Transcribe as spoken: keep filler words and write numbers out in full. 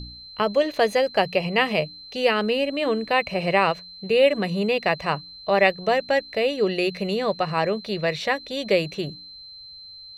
अबुल फ़ज़ल का कहना है कि आमेर में उनका ठहराव डेढ़ महीने का था और अकबर पर कई उल्लेखनीय उपहारों की वर्षा की गई थी।